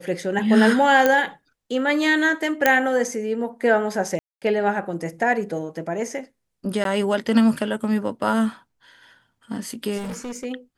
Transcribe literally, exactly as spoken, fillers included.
reflexionas con la almohada y mañana temprano decidimos qué vamos a hacer, qué le vas a contestar y todo, ¿te parece? Ya igual tenemos que hablar con mi papá, así que Sí, sí, sí.